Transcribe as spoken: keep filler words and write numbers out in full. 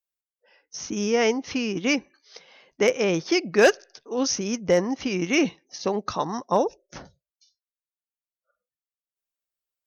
sier en fyrig. Det er ikke godt å si den fyrig som kan alt.